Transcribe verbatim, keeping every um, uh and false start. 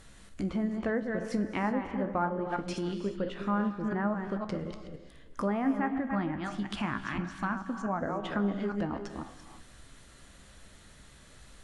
Intense thirst was soon added to the bodily fatigue with which Hans was now afflicted. Glance after glance he cast from the flask of water which hung at his belt.